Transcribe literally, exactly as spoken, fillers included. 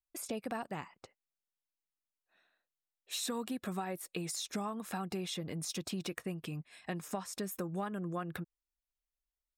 mistake about that. Shogi provides a strong foundation in strategic thinking and fosters the one-on-one communication